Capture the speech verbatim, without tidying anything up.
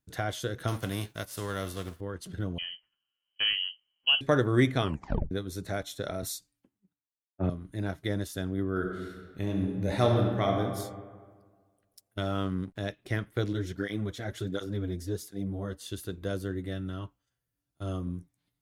attached to a company. That's the word I was looking for. It's been a while. It's part of a recon that was attached to us um, in Afghanistan. We were in the Helmand province um, at Camp Fiddler's Green, which actually doesn't even exist anymore. It's just a desert again now. Um,